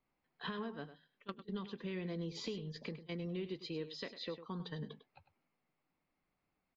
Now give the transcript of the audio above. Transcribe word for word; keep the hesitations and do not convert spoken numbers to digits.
However, Trump did not appear in any scenes containing nudity of sexual content.